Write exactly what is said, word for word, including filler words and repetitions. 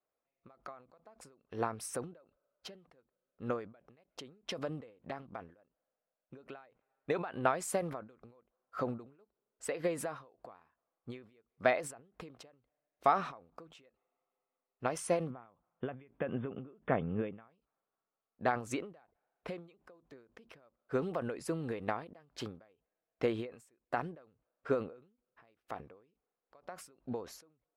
mà còn có tác dụng làm sống động, chân thực, nổi bật nét chính cho vấn đề đang bàn luận. Ngược lại, nếu bạn nói xen vào đột ngột, không đúng lúc, sẽ gây ra hậu quả như việc vẽ rắn thêm chân, phá hỏng câu chuyện. Nói xen vào là việc tận dụng ngữ cảnh người nói đang diễn đạt, thêm những câu từ thích hợp hướng vào nội dung người nói đang trình bày, thể hiện sự tán đồng, hưởng ứng hay phản đối, có tác dụng bổ sung,